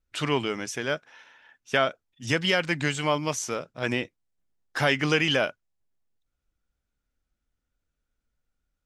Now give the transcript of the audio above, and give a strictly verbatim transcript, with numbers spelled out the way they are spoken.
tur oluyor mesela. Ya ya bir yerde gözüm almazsa hani kaygılarıyla